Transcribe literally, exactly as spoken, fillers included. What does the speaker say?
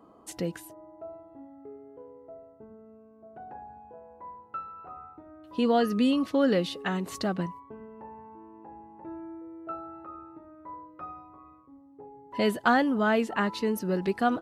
sticks. He was being foolish and stubborn. His unwise actions will become